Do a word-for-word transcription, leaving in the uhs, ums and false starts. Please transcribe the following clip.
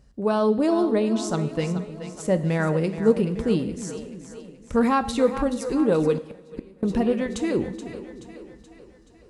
Well, we'll arrange something, said Merriwig, looking pleased. Perhaps your Prince Udo would be a competitor too.